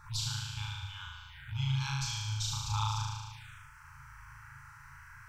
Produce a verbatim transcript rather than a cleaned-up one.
It's very good. Even M two looks fantastic.